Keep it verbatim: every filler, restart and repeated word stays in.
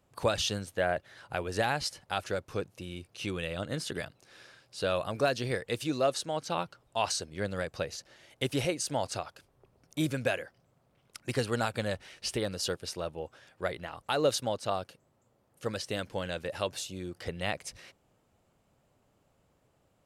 questions that I was asked after I put the Q and A on Instagram. So I'm glad you're here. If you love small talk, awesome, you're in the right place. If you hate small talk, even better, because we're not going to stay on the surface level right now. I love small talk from a standpoint of it helps you connect.